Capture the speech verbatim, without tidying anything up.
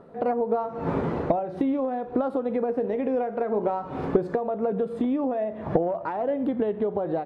attract होगा और सी you है प्लस होने की वजह से नेगेटिव अट्रैक्ट होगा, तो इसका मतलब जो सी यू है वो आयरन की प्लेट के ऊपर जा